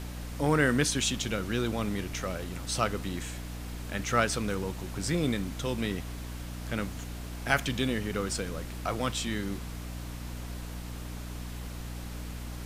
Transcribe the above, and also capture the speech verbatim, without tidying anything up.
owner, Mister Shichida, really wanted me to try, you know, Saga beef and try some of their local cuisine, and told me, kind of, after dinner, he'd always say, like, I want you,